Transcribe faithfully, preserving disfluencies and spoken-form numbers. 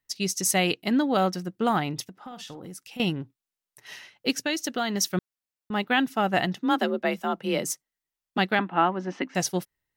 used to say, in the world of the blind, the partial is king. Exposed to blindness from my grandfather and mother were both R Pers. My grandpa was a successful